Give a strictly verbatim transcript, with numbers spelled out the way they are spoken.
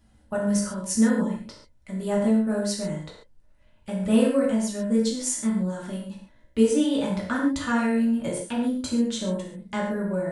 One was called Snow White, and the other Rose Red, and they were as religious and loving, busy and untiring as any two children ever were.